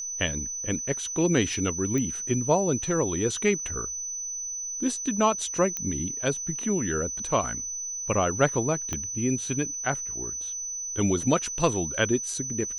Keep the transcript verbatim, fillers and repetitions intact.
and an exclamation of relief involuntarily escaped her. This did not strike me as peculiar at the time, but I recollected the incident afterwards, and was much puzzled at its significance.